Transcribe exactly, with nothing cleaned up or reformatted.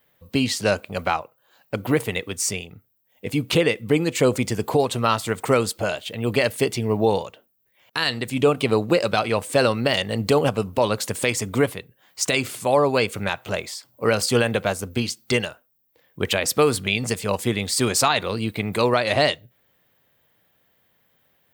beast lurking about. A griffin, it would seem. If you kill it, bring the trophy to the quartermaster of Crow's Perch, and you'll get a fitting reward. And if you don't give a whit about your fellow men and don't have the bollocks to face a griffin, stay far away from that place, or else you'll end up as the beast's dinner. Which I suppose means if you're feeling suicidal, you can go right ahead.